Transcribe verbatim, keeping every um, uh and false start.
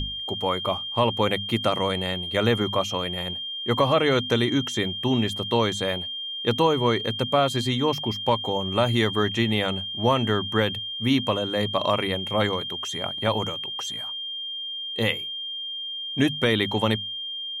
pikkupoika halpoine kitaroineen ja levykasoineen, joka harjoitteli yksin tunnista toiseen ja toivoi, että pääsisi joskus pakoon lähiö Virginian Wonder Bread viipaleleipäarjen rajoituksia ja odotuksia. Ei. Nyt peilikuvani